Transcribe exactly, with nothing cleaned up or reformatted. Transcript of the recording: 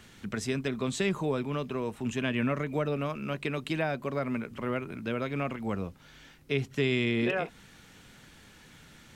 el presidente del Consejo o algún otro funcionario, no recuerdo, no no es que no quiera acordarme, de verdad que no recuerdo. Este... Mira.